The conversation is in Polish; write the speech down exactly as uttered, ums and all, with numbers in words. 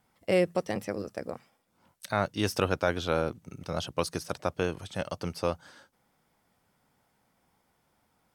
y, potencjał do tego. A jest trochę tak, że te nasze polskie startupy właśnie o tym, co